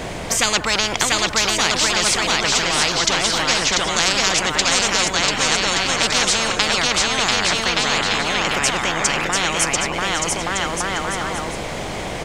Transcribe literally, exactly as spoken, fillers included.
Celebrating, celebrating, celebrating, celebrating July. Don't delay, don't delay, husband, delay, delay, delay. It gives you and your partner a free ride home if it's within ten miles, ten miles, miles, miles.